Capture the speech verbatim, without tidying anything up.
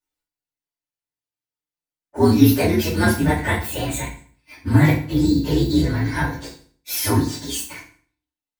Huijisten yksit nostivat katseensa. Martti liiteli ilman halki. Suihkista.